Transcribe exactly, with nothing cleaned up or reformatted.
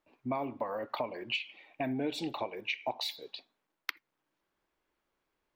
Marlborough College and Merton College, Oxford.